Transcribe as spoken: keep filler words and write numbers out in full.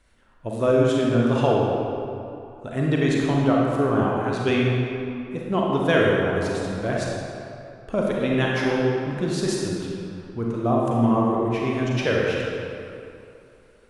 of those who know the whole. The end of his conduct throughout has been, if not the very wisest and best, perfectly natural and consistent with the love for Margaret which he has cherished.